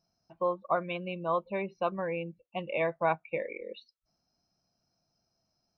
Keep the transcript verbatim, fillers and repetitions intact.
vessels are mainly military submarines and aircraft carriers.